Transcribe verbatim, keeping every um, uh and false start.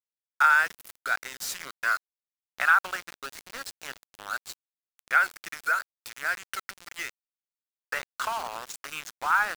alifuga ensi yonna. And I believe it was his influence, yanzikiriza nti lyali ttutumu lye, that caused these wise